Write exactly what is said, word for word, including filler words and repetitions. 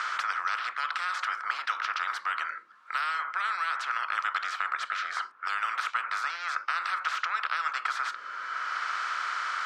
to the Heredity Podcast with me, Doctor James Bergen. Now, brown rats are not everybody's favourite species. They're known to spread disease and have destroyed island ecosystems.